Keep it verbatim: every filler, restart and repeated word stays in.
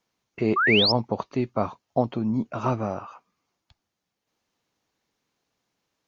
et est remporté par Anthony Ravard.